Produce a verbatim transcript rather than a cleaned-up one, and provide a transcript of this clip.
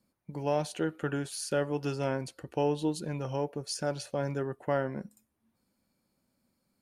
Gloster produced several design proposals in the hope of satisfying the requirement.